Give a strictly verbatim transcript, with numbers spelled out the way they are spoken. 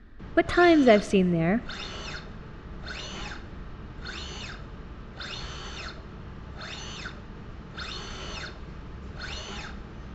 What times I've seen there.